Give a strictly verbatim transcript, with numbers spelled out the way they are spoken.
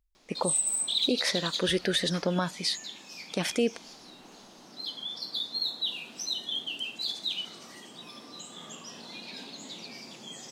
Δικό. Ήξερα που ζητούσες να το μάθεις. Και αυτή...